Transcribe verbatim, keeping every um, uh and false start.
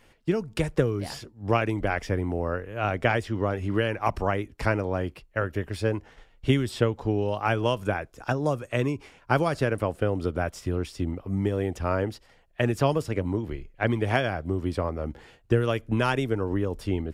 You don't get those yeah. running backs anymore. Uh, guys who run, he ran upright, kind of like Eric Dickerson. He was so cool. I love that. I love any. I've watched N F L films of that Steelers team a million times, and it's almost like a movie. I mean, they had movies on them. They're like not even a real team.